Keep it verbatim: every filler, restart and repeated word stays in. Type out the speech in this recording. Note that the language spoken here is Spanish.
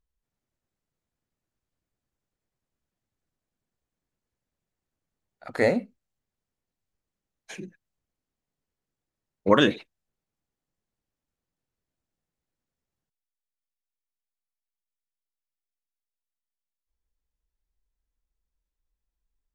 Ok. Órale.